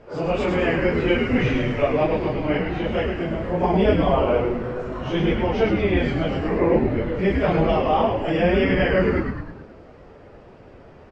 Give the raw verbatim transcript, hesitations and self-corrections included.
Zobaczymy, jak będzie później, prawda? Bo to najwyższy efekt, tylko mam jedno, ale że niepotrzebnie jest piękna murawa, a ja nie wiem, jak